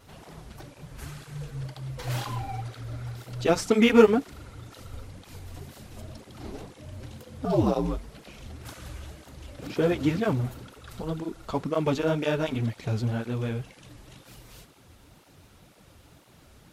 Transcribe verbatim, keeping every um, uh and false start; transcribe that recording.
Justin Bieber mı? Allah Allah. Şöyle giriliyor mu? Ona bu kapıdan bacadan bir yerden girmek lazım herhalde bu eve.